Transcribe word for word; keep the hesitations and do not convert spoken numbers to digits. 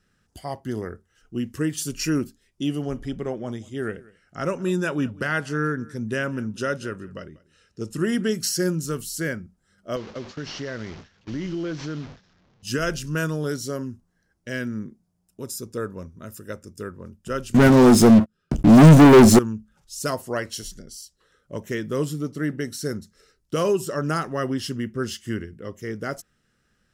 popular. We preach the truth even when people don't want to hear it. I don't mean that we badger and condemn and judge everybody. The three big sins of sin of, of Christianity: legalism, judgmentalism, and what's the third one? I forgot the third one. Judgmentalism, legalism, self-righteousness. Okay, those are the three big sins. Those are not why we should be persecuted. Okay, that's